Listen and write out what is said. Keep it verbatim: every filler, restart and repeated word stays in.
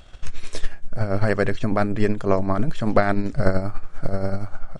ហើយអ្វីដែលខ្ញុំបានរៀនកន្លងមកហ្នឹងខ្ញុំបាន